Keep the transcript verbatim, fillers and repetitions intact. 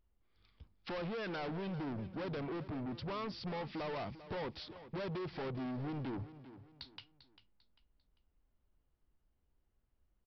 For here na window where them open with one small flower pot where they for the window.